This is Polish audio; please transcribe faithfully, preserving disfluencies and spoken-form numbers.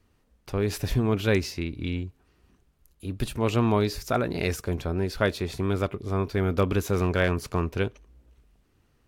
to jesteśmy mądrzejsi i, i być może Mois wcale nie jest skończony. I słuchajcie, jeśli my zanotujemy dobry sezon grając z kontry,